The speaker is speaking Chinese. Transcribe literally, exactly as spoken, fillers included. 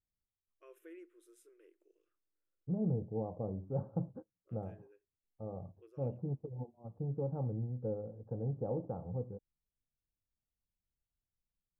呃，菲利普斯是美国的。那美国啊，不好意思啊。那对对对，呃，那听说听说他们的可能小长或者